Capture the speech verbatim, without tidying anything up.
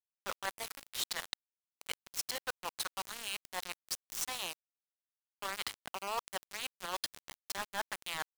but when they reached it, it was difficult to believe that it was the same, for it had all been rebuilt and dug up again.